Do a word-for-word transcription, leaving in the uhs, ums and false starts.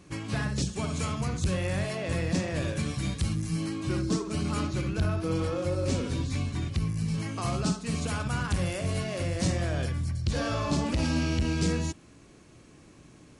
That's what someone said. The broken hearts of lovers are locked inside my head. Tell me.